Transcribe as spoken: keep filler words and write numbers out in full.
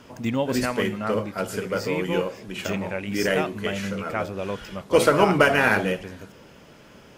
Di nuovo siamo in un ambito al serbatoio, diciamo, generalista, ma in ogni caso dall'ottima cosa non banale